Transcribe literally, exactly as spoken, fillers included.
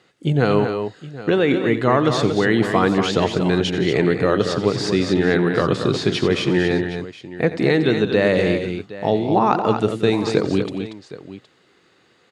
You know, really, regardless of where you find yourself in ministry and regardless of what season you're in, regardless of the situation you're in, at the end of the day, a lot of the things that we